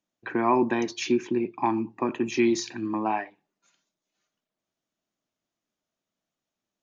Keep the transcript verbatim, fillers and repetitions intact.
Creole based chiefly on Portuguese and Malay.